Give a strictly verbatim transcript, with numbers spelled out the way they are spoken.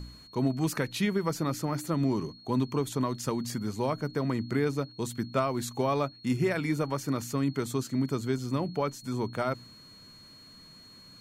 como busca ativa e vacinação extramuro, quando o profissional de saúde se desloca até uma empresa, hospital, escola e realiza a vacinação em pessoas que muitas vezes não podem se deslocar.